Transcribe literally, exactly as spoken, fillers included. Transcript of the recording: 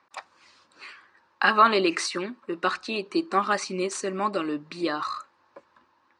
Avant l'élection, le parti était enraciné seulement dans le Bihar.